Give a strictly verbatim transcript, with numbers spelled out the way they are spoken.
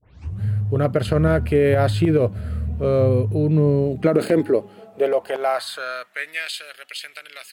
Una persona que ha sido uh, un, un claro ejemplo de lo que las uh, peñas representan en la ciudad.